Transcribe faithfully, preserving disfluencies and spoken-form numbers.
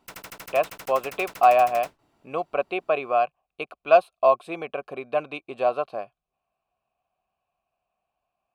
Test positive ਆਇਆ ਹੈ ਨੂੰ ਪ੍ਰਤੀ ਪਰਿਵਾਰ ਇੱਕ ਪਲਸ ਆਕਸੀਮੀਟਰ ਖਰੀਦਣ ਦੀ ਇਜਾਜ਼ਤ ਹੈ।